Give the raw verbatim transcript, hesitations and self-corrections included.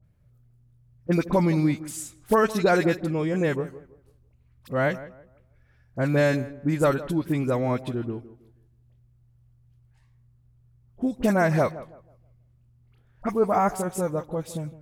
in the coming weeks. First, you got to get to know your neighbor, right? And then these are the two things I want you to do. Who can I help? Have we ever asked ourselves that question?